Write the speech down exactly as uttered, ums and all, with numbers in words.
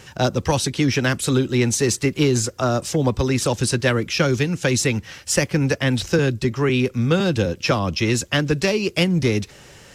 Uh, the prosecution absolutely insist it is uh, former police officer Derek Chauvin facing second and third degree murder charges, and the day ended